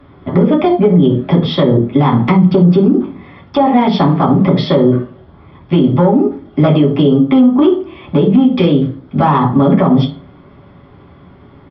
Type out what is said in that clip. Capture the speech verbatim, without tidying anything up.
Đối với các doanh nghiệp thực sự làm ăn chân chính, cho ra sản phẩm thực sự, vì vốn là điều kiện tiên quyết để duy trì và mở rộng